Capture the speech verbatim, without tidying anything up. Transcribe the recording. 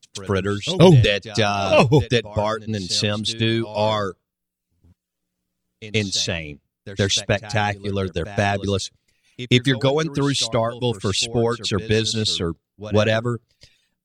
fritters oh, that uh, oh. that Barton and Sims do are insane. They're, They're spectacular. They're fabulous. If you're going through Starkville for sports or business or whatever,